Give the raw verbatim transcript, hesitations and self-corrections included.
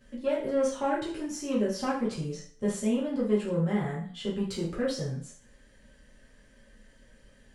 Yet it is hard to conceive that Socrates, the same individual man, should be two persons.